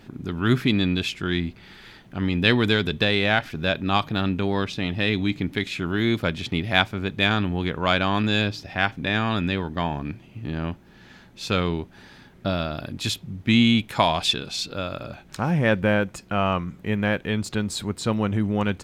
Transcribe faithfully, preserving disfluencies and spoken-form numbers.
The roofing industry, I mean, they were there the day after that, knocking on doors saying, hey, we can fix your roof. I just need half of it down and we'll get right on this, half down, and they were gone, you know. So uh, just be cautious. Uh, I had that um, in that instance with someone who wanted